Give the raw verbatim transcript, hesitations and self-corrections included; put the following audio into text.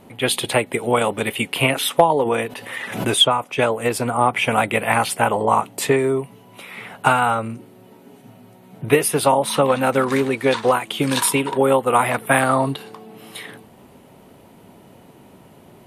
just to take the oil, but if you can't swallow it, the soft gel is an option. I get asked that a lot too. Um, this is also another really good black cumin seed oil that I have found.